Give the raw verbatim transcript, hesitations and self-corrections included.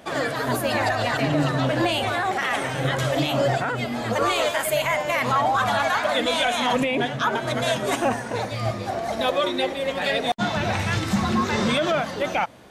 Sehat kata. Pening. Ha. Pening. Ha? Pening tak sehat kan? Mau pening. Apa pening? Nak beri nak beri dekat ni. Ni apa? Cekak.